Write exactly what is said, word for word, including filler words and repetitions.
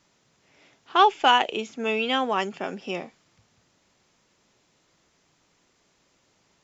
how far is Marina one from here?